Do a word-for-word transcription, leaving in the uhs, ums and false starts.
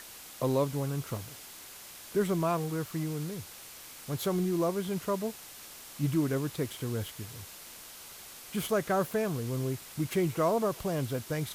a loved one in trouble. There's a model there for you and me. When someone you love is in trouble, you do whatever it takes to rescue them. Just like our family, when we, we changed all of our plans at Thanksgiving.